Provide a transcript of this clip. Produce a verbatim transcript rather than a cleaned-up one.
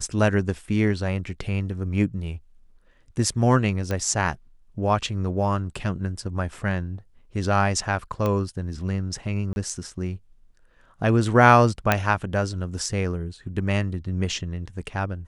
letter the fears I entertained of a mutiny. This morning, as I sat, watching the wan countenance of my friend, his eyes half closed and his limbs hanging listlessly, I was roused by half a dozen of the sailors who demanded admission into the cabin.